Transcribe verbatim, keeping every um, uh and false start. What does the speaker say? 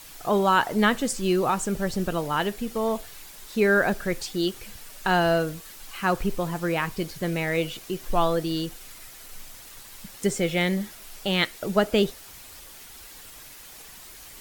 a lot, not just you, awesome person, but a lot of people hear a critique of how people have reacted to the marriage equality decision, and what they